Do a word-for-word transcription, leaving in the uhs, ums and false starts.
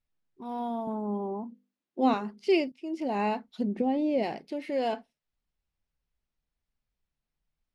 哦，哇，这个听起来很专业，就是